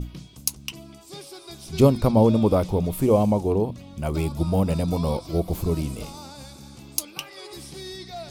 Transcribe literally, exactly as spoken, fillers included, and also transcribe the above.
John Kamau nĩ mũthaki wa mũbira wa magũrũ na wĩ ngumo nene mũno gũkũ bũrũri-inĩ.